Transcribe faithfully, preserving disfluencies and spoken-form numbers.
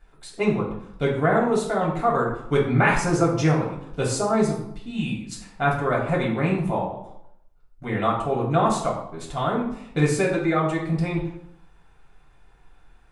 England, the ground was found covered with masses of jelly, the size of peas, after a heavy rainfall. We are not told of Nostoc this time. It is said that the object contained